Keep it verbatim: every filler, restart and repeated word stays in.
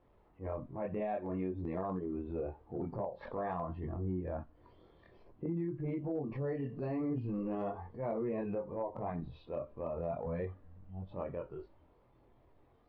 you know, my dad, when he was in the Army, was uh, what we call scrounge. You know, he uh, he knew people and traded things, and uh, God, we ended up with all kinds of stuff uh, that way. That's how I got this